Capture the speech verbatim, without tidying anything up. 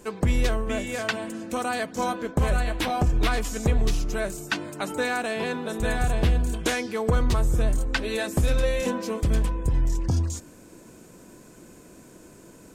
To be a wreck. Thought I had pop it, thought I had pop. Life in him stress. I stay at the end and stay at the end. Banging with my set. Yeah, silly introvert.